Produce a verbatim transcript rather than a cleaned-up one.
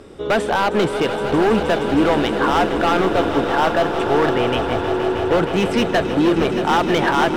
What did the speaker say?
बस आपने सिर्फ दो ही तकबीरों में हाथ कानों तक उठाकर छोड़ देने हैं और तीसरी तकबीर में आपने हाथ